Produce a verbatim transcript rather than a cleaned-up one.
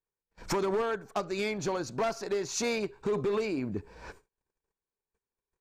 For the word of the angel is, blessed is she who believed,